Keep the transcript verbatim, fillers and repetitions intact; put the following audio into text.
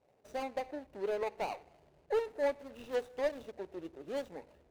da cultura local. O encontro de gestores de cultura e turismo